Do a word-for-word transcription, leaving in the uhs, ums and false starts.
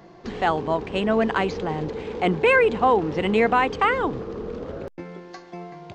Fell volcano in Iceland and buried homes in a nearby town.